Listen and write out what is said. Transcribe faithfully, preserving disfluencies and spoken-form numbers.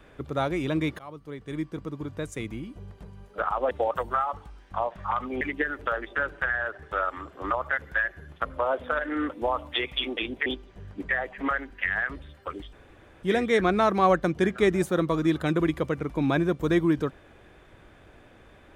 இருப்பதாக இலங்கை காவல்துறை தெரிவித்திருப்பது குறித்த செய்தி. Our photograph of Army Intelligence Services has um, noted that the person was taking into detachment camps. இலங்கை மன்னார் மாவட்டம் திருக்கேதீஸ்வரம் பகுதியில் கண்டுபிடிக்கப்பட்டிருக்கும் மனித புதைகுழி